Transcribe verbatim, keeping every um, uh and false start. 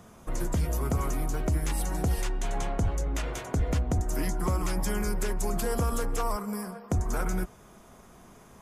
ਦੀ Ferrari ਲੱਗੇ vehicle ਵੰਜਣ ਦੇ ਗੁੰਝੇ ਲਲਕਾਰ ਨੇ ਲਰਨ